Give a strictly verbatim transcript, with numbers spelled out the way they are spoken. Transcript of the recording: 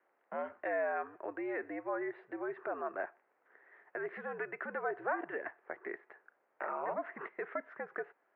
Mm. Eh, och det, det, var ju, det var ju spännande. Det kunde, det kunde varit värre faktiskt. Ja. Det var det är faktiskt ganska